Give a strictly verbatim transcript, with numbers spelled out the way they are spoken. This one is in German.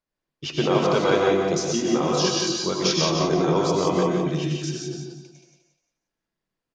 Ich bin auch der Meinung, dass die im Ausschuss vorgeschlagenen Ausnahmen üblich sind.